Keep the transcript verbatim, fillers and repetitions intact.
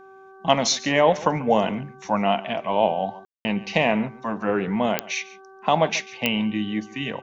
On a scale from one for not at all and ten for very much, how much pain do you feel?